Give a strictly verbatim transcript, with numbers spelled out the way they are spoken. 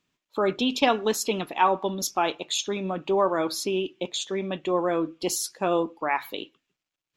For a detailed listing of albums by Extremoduro, see Extremoduro discography.